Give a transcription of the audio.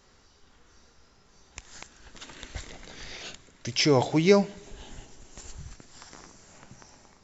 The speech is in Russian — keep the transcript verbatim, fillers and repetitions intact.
ты че охуел